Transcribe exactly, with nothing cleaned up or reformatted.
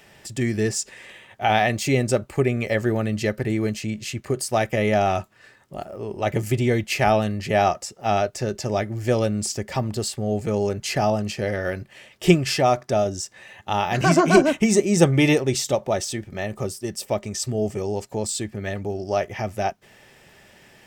to do this. Uh, and she ends up putting everyone in jeopardy when she, she puts like a, uh, like a video challenge out, uh, to, to like villains to come to Smallville and challenge her, and King Shark does. Uh, and he's, he, he's, he's immediately stopped by Superman because it's fucking Smallville. Of course, Superman will like have that